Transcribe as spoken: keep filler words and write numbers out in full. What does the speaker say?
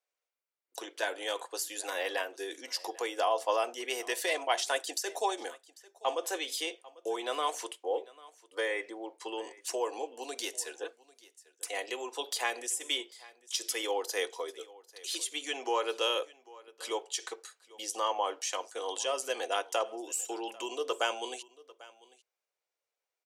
Kulüpler Dünya Kupası yüzünden elendi, üç kupayı da al falan diye bir hedefi en baştan kimse koymuyor. Ama tabii ki oynanan futbol ve Liverpool'un formu bunu getirdi. Yani Liverpool kendisi bir çıtayı ortaya koydu. Hiçbir gün bu arada Klopp çıkıp biz namağlup şampiyon olacağız demedi. Hatta bu sorulduğunda da ben bunu